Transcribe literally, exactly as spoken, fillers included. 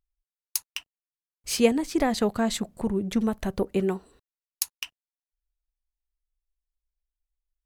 Ciana ciracoka cukuru Jumatatũ ĩno.